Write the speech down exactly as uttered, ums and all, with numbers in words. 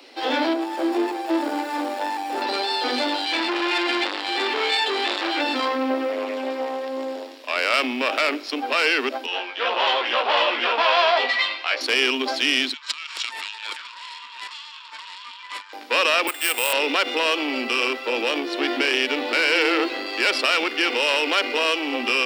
I am a handsome pirate, yo-ho, yo-ho, yo-ho. I sail the seas in search of gold. But I would give all my plunder for one sweet maiden fair. Yes, I would give all my plunder.